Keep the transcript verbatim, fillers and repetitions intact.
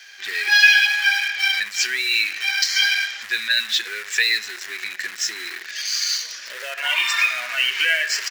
Okay. In three dimension phases we can conceive. Это она истина, она является